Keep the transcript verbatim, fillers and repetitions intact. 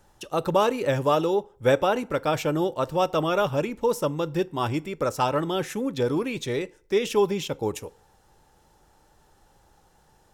અખબારી અહેવાલો, વેપારી પ્રકાશનો અથવા તમારા હરીફો સંબંધિત માહિતી પ્રસારણમાં શું જરૂરી છે તે શોધી શકો છો.